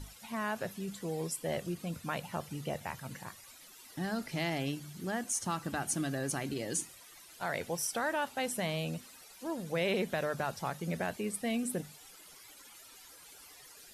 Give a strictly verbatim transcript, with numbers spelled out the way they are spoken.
have a few tools that we think might help you get back on track. Okay, let's talk about some of those ideas. All right, we'll start off by saying we're way better about talking about these things than